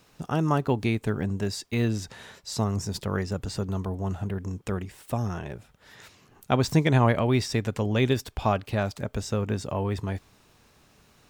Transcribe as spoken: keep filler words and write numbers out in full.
I'm Michael Gaither, and this is Songs and Stories, episode number one hundred thirty-five. I was thinking how I always say that the latest podcast episode is always my